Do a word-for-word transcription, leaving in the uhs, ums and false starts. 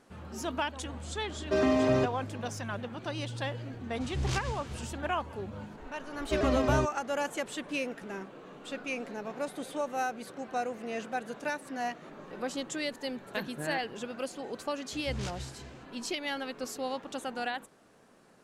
Zobaczył, przeżył, że dołączył do Synody, bo to jeszcze będzie trwało w przyszłym roku. Bardzo nam się podobało, adoracja przepiękna, przepiękna, po prostu słowa biskupa również bardzo trafne. Właśnie czuję w tym taki cel, żeby po prostu utworzyć jedność. I dzisiaj miałam nawet to słowo podczas adoracji.